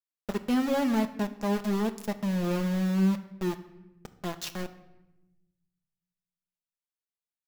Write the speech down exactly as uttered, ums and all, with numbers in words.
The gambler might have told you what second warning to catch right.